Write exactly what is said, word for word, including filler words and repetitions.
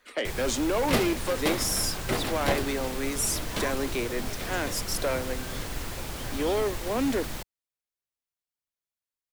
Hey, there's no need for... This is why we always delegated tasks, darling. You're wonderful.